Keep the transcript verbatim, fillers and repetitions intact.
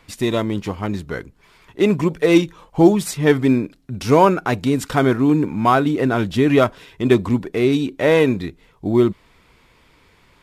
Stadium in Johannesburg. In Group A, hosts have been drawn against Cameroon, Mali and Algeria in the Group A and will